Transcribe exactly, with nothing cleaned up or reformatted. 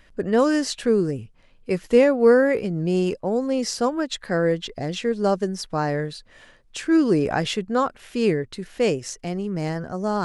But know this truly, if there were in me only so much courage as your love inspires, truly I should not fear to face any man alive.